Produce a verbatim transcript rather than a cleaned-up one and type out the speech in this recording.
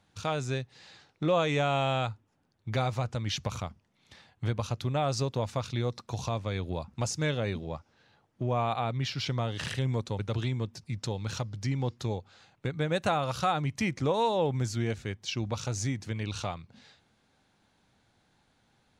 הזה לא היה גאוות המשפחה. ובחתונה הזאת הוא הפך להיות כוכב האירוע, מסמר האירוע. הוא מישהו שמעריכים אותו, מדברים איתו, מכבדים אותו. באמת הערכה אמיתית, לא מזויפת, שהוא בחזית ונלחם.